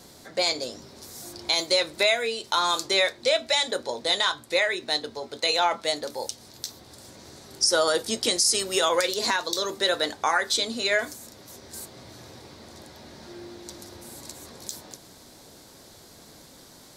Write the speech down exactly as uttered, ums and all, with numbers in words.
bending. And they're very, um, they're, they're bendable. They're not very bendable, but they are bendable. So if you can see, we already have a little bit of an arch in here.